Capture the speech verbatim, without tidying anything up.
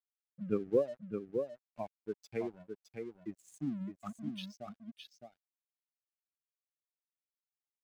The work, the work of the tailor, the tailor is seen on each side, each side.